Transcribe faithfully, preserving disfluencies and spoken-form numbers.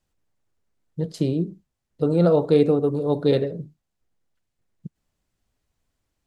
Nhất trí. Tôi nghĩ là ok thôi, tôi nghĩ ok đấy.